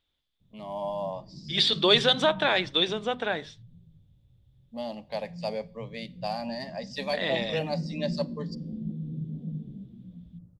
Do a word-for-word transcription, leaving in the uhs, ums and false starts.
Nossa. Isso dois anos atrás, dois anos atrás. Mano, o cara que sabe aproveitar, né? Aí você vai é... comprando assim nessa porção.